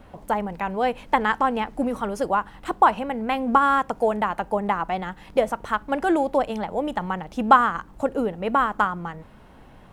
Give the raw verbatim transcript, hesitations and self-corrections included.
ตกใจเหมือนกันเว้ยแต่ณตอนนี้กูมีความรู้สึกว่าถ้าปล่อยให้มันแม่งบ้าตะโกนด่าตะโกนด่าไปนะเดี๋ยวสักพักมันก็รู้ตัวเองแหละว่ามีแต่มันอะที่บ้าคนอื่นไม่บ้าตามมัน